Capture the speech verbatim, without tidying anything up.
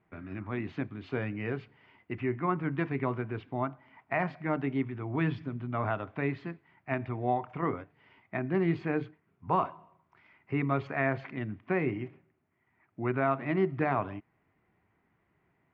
I mean, what he's simply saying is, if you're going through difficulty at this point, ask God to give you the wisdom to know how to face it and to walk through it. And then he says, but he must ask in faith without any doubting.